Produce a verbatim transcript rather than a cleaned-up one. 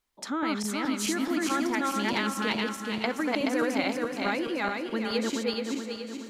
times, man, cheerfully contact me asking, asking everything's okay, okay, right? Yeah, right? When the issue, when the issue, when the issue.